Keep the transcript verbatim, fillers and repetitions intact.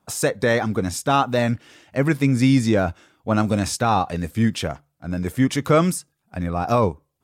a set day. I'm going to start then. Everything's easier when I'm going to start in the future. And then the future comes and you're like, oh,